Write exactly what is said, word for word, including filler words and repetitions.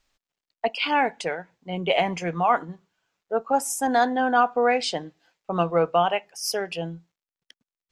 A character, named Andrew Martin, requests an unknown operation from a robotic surgeon.